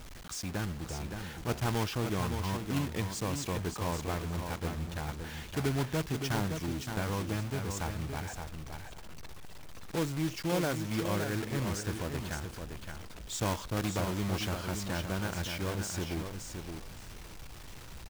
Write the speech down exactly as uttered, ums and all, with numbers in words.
بودند و تماشای آنها این احساس را به کاربر منتقل می‌کرد که به مدت چند روز در آینده به سر می‌برد. از ویرچوال از وی آر ال ام استفاده کرد، ساختاری برای مشخص کردن اشیاء سه بود